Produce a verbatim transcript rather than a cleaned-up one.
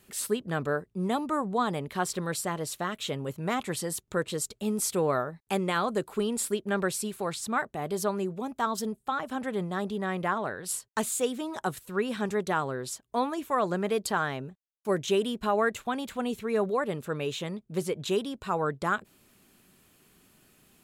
Sleep Number, number one in customer satisfaction with mattresses purchased in-store. And now the Queen Sleep Number C four Smart Bed is only one thousand five hundred ninety-nine dollars, a saving of three hundred dollars, only for a limited time. For J D Power twenty twenty-three award information, visit j d power dot com.